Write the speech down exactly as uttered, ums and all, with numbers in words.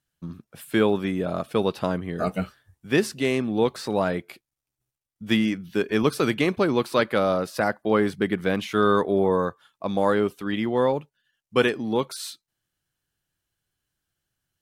fill the uh, fill the time here. Okay. This game looks like the the it looks like the gameplay looks like a Sackboy's Big Adventure or a Mario three D World, but it looks